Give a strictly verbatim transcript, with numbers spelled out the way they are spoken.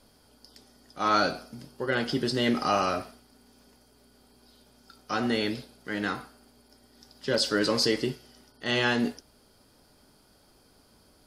Uh, we're gonna keep his name uh, unnamed right now, just for his own safety. And